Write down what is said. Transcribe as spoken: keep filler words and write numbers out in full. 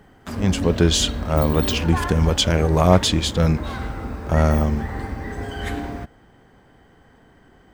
Eens wat is, uh, wat is liefde en wat zijn relaties, dan... Um